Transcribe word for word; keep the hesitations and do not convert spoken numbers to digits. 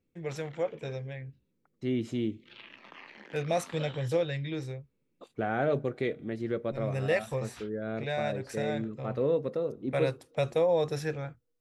Inversión fuerte también. Sí, sí, Es más que una consola incluso. claro, porque me sirve para De trabajar, para lejos. estudiar, para Claro, diseño, para exacto. todo, para todo. Y Para, pues para todo te sirve.